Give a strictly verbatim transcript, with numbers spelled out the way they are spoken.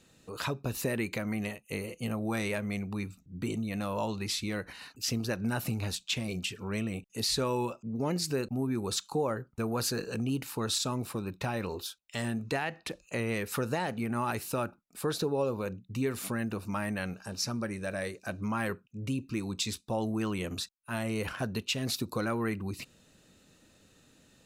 how pathetic, I mean, in a way, I mean, we've been, you know, all this year. It seems that nothing has changed, really. So once the movie was scored, there was a, a need for a song for the titles. And that, uh, for that, you know, I thought, first of all, of a dear friend of mine and, and somebody that I admire deeply, which is Paul Williams. I had the chance to collaborate with him